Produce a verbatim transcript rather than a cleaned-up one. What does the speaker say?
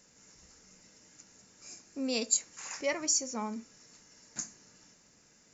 меч первый сезон